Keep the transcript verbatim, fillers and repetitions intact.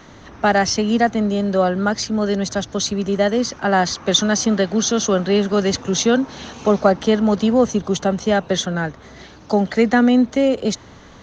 para seguir atendiendo al máximo de nuestras posibilidades a las personas sin recursos o en riesgo de exclusión por cualquier motivo o circunstancia personal. Concretamente,